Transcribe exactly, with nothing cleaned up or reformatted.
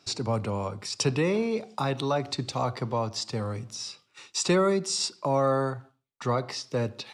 About dogs. Today, I'd like to talk about steroids. Steroids are drugs that